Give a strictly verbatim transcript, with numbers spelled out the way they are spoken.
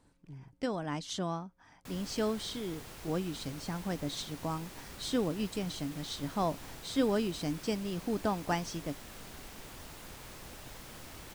对我来说，灵修是我与神相会的时光，是我遇见神的时候，是我与神建立互动关系的